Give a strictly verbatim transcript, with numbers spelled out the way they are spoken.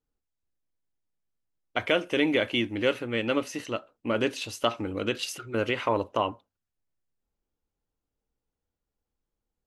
اكلت رنجة اكيد مليار في المية، انما فسيخ لا، ما قدرتش استحمل، ما قدرتش استحمل الريحة ولا الطعم.